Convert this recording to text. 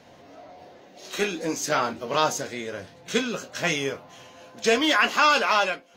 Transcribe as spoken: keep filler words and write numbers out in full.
كل إنسان براسه غيرة، كل خير، جميع أنحاء العالم